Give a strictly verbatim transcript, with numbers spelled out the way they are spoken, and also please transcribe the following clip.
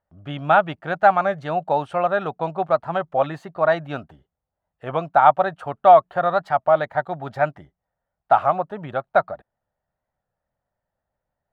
ବୀମା ବିକ୍ରେତାମାନେ ଯେଉଁ କୌଶଳରେ ଲୋକଙ୍କୁ ପ୍ରଥମେ ପଲିସି କରାଇ ଦିଅନ୍ତି ଏବଂ ତାପରେ ଛୋଟ ଅକ୍ଷରର ଛାପା ଲେଖାକୁ ବୁଝାନ୍ତି, ତାହା ମୋତେ ବିରକ୍ତ କରେ।